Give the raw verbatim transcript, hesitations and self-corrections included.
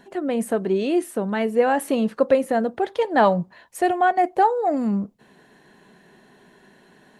Também sobre isso, mas eu, assim, fico pensando: "Por que não?". O ser humano é tão